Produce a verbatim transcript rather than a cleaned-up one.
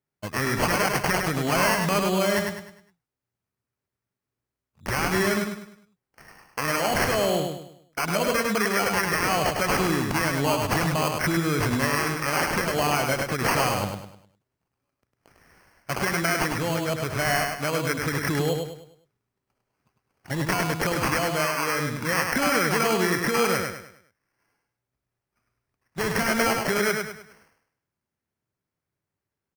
Are you talking about Captain Lang, by the way? Guardian? And also, I know that everybody around here now, especially again, loves Jim Bob Cooter's name, and I can't lie, that's pretty solid. I can't imagine going up with that. That would have been pretty cool. Anytime the coach yelled at you, yeah, Cooter, get over here, Cooter. Get time out, Cooter.